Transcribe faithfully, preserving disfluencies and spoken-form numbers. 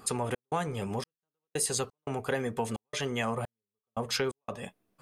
самоврядування можуть надаватися законом окремі повноваження органів виконавчої влади.